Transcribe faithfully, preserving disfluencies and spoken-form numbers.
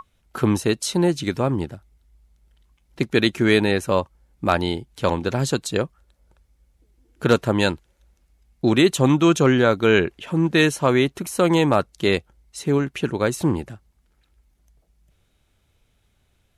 금세 친해지기도 합니다. 특별히 교회 내에서 많이 경험들 하셨지요? 그렇다면 우리의 전도 전략을 현대사회의 특성에 맞게 세울 필요가 있습니다.